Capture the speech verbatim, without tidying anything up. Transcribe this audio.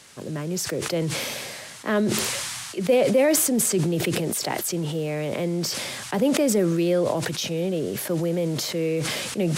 the manuscript. And um, there, there are some significant stats in here, and I think there's a real opportunity for women to, you know,